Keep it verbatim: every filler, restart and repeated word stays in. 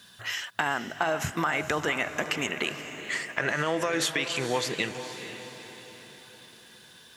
um, of my building a, a community. And, and although speaking wasn't in